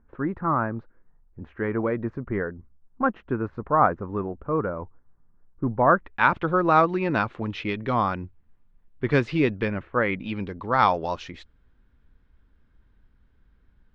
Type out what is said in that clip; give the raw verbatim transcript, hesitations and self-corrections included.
three times and straightway disappeared, much to the surprise of little Toto, who barked after her loudly enough when she had gone, because he had been afraid even to growl while she